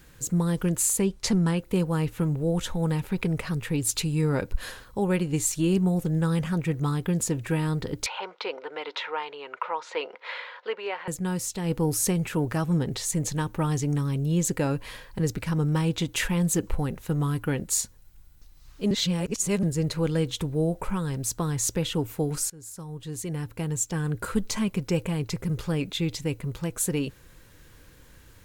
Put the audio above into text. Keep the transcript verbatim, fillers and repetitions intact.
As migrants seek to make their way from war-torn African countries to Europe. Already this year, more than nine hundred migrants have drowned attempting the Mediterranean crossing. Libya has no stable central government since an uprising nine years ago and has become a major transit point for migrants. Investigations into alleged war crimes by Special Forces soldiers in Afghanistan could take a decade to complete due to their complexity.